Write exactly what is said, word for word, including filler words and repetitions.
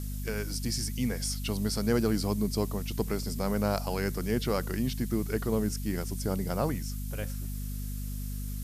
z This is Ines, čo sme sa nevedeli zhodnúť celkom, čo to presne znamená, ale je to niečo ako Inštitút ekonomických a sociálnych analýz. Presne.